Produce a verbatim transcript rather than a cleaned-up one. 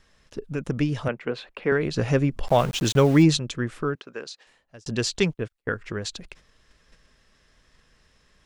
that the bee huntress carries a heavy paunch. There's no reason to refer to this as a distinctive characteristic.